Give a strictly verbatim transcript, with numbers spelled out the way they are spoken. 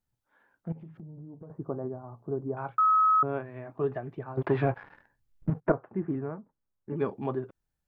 Anche il film di Upa si collega a quello di Ark e a quello di Anti-Alter, cioè tra tutti i film, il mio modo